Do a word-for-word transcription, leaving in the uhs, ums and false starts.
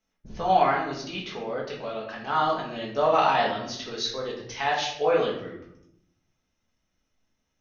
"Thorn" was detoured to Guadalcanal and the Nidova Islands to escort a detached oiler group.